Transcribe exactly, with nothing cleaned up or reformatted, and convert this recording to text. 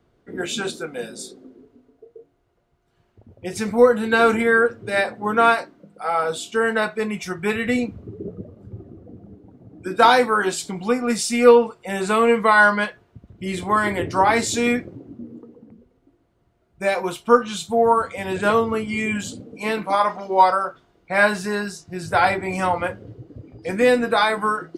your system is. It's important to note here that we're not uh, stirring up any turbidity. The diver is completely sealed in his own environment. He's wearing a dry suit that was purchased for and is only used in potable water, has his, his diving helmet. And then the diver